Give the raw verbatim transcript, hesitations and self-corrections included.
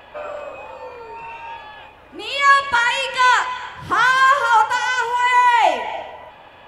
你要摆一个好好的